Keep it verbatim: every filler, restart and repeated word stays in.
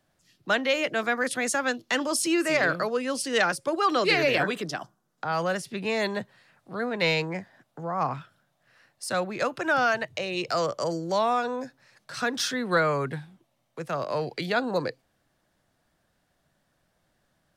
Monday, November twenty-seventh, and we'll see you there. See you. Or well, you'll see us, but we'll know yeah, that you're yeah, there. Yeah, we can tell. Uh, let us begin ruining Raw. So we open on a, a, a long country road with a, a young woman.